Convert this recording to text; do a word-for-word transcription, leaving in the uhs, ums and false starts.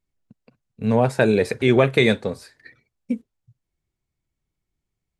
No vas al... Igual que yo entonces.